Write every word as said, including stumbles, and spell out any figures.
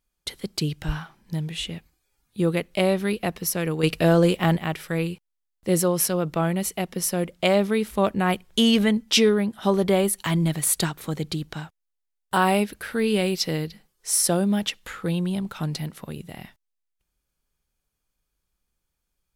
to the deeper membership. You'll get every episode a week early and ad-free. There's also a bonus episode every fortnight, even during holidays. I never stop for the deeper. I've created so much premium content for you there.